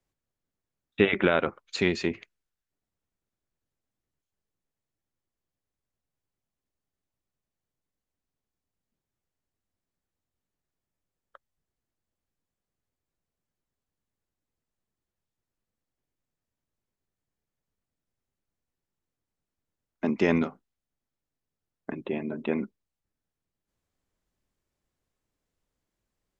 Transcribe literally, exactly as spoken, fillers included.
Sí, claro, sí, sí. Entiendo, entiendo, entiendo.